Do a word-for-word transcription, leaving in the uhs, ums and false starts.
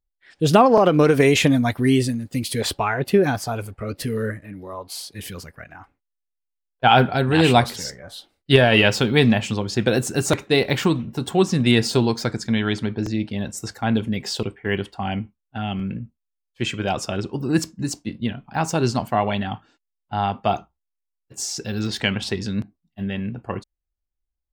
there's not a lot of motivation and like reason and things to aspire to outside of the Pro Tour and Worlds. It feels like right now. Yeah, I, I really like. Too, I guess. Yeah, yeah. So we're Nationals, obviously, but it's it's like the actual the, towards the end of the year still looks like it's going to be reasonably busy again. It's this kind of next sort of period of time, um, especially with Outsiders. Well, let's let's be, you know, Outsiders is not far away now, uh, but it's it is a skirmish season, and then the Pro Tour.